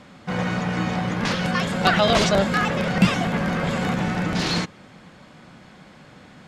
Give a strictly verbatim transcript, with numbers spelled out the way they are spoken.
Uh, hello, sir.